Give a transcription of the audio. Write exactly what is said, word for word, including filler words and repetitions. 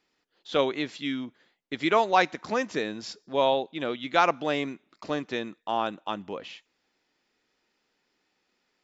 So if you if you don't like the Clintons, well, you know, you got to blame Clinton on on Bush.